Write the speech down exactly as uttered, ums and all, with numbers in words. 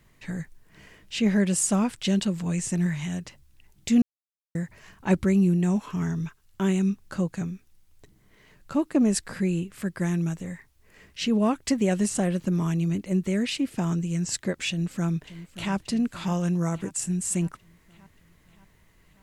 her. She heard a soft, gentle voice in her head. Do not fear, I bring you no harm. I am Kokum. Kokum is Cree for grandmother. She walked to the other side of the monument, and there she found the inscription from Captain Colin Robertson Sinclair.